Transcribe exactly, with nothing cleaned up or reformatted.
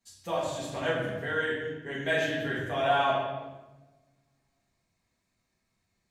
thoughts just on everything. Very, very measured, very thought out.